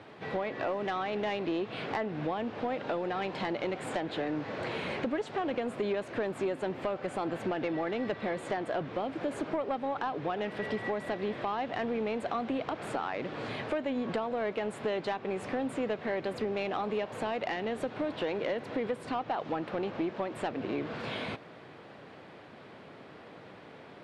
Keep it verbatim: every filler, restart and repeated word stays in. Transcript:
point oh nine ninety and one point oh nine ten in extension. The British pound against the U S currency is in focus on this Monday morning. The pair stands above the support level at one fifty-four seventy-five and remains on the upside. For the dollar against the Japanese currency, the pair does remain on the upside and is approaching its previous top at one twenty-three point seventy.